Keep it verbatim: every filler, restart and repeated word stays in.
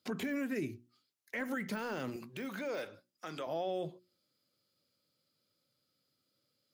opportunity every time. Do good unto all